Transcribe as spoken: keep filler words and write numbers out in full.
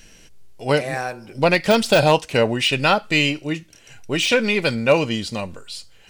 When, and when it comes to healthcare, we should not be we we shouldn't even know these numbers